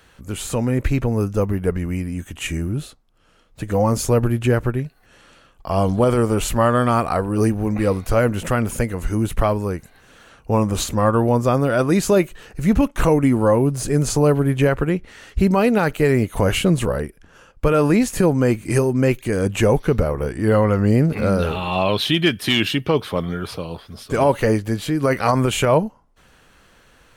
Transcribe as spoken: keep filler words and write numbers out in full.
There's so many people in the W W E that you could choose to go on Celebrity Jeopardy. Um, whether they're smart or not, I really wouldn't be able to tell you. I'm just trying to think of who's probably like one of the smarter ones on there. At least, like, if you put Cody Rhodes in Celebrity Jeopardy, he might not get any questions right, but at least he'll make he'll make a joke about it. You know what I mean? Uh, no, she did too. She pokes fun at herself and stuff. Okay, did she, like, on the show?